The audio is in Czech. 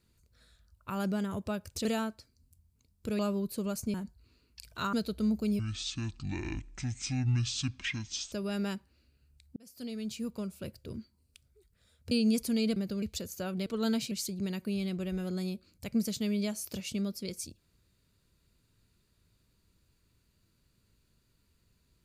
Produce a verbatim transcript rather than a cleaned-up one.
alebo naopak třeba pro hlavou, co vlastně je. A jsme to tomu koni vysvětlit, to, co my si představujeme bez to nejmenšího konfliktu. Když něco nejdeme tomu představ, kde podle našich, když sedíme na koni, nebudeme vedle ní, tak my začneme dělat strašně moc věcí.